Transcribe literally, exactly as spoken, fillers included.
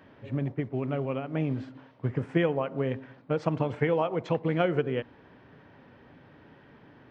Many people will know what that means. We can feel like we're, sometimes feel like we're toppling over the edge.